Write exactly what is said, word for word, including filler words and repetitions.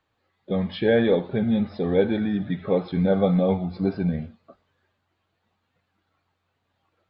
Don't share your opinions so readily because you never know who's listening.